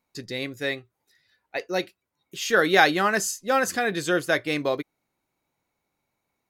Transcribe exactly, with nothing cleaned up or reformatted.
to Dame thing. I like, sure. Yeah. Giannis, Giannis kind of deserves that game ball.